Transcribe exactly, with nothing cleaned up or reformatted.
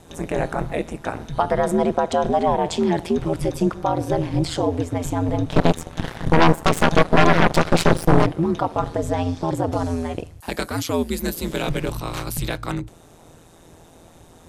Ընկերական էթիկան։ Պատերազմների պատճառները առաջին հերթին փորձեցինք պարզել հենց շոու բիզնեսյան դեմքերից։ Նրանց տեսակետները հաճախ հիշեցնում են մանկապարտեզային պարզաբանումների։ Հայկական շոու բիզնեսին վերաբերող խաղաղասիրական